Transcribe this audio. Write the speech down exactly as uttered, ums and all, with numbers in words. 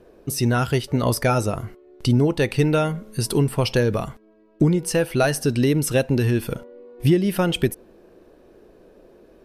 Die Nachrichten aus Gaza. Die Not der Kinder ist unvorstellbar. UNICEF leistet lebensrettende Hilfe. Wir liefern speziell